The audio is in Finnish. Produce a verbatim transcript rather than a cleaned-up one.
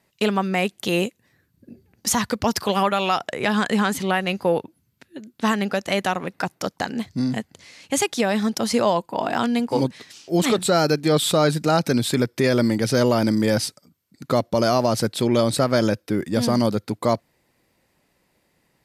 ilman meikkiä sähköpotkulaudalla ja ihan, ihan sillain niin kuin, vähän niin kuin, että ei tarvitse katsoa tänne. Mm. Et, ja sekin on ihan tosi ok. Ja on niin kuin, mut uskot sä, että jos sä olisit lähtenyt sille tielle, minkä sellainen mies kappale avasi, että sulle on sävelletty ja mm. sanotettu kappale,